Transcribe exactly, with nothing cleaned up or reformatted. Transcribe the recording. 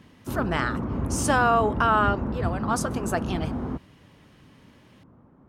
from that. So, um, you know, and also things like Anna